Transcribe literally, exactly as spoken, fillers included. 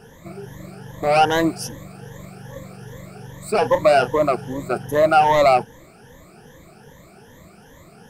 kwa wananchi. Sio kwamba ya kwenda kuuza tena wala